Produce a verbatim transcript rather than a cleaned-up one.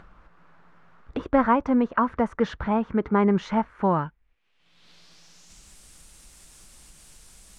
Ich bereite mich auf das Gespräch mit meinem Chef vor.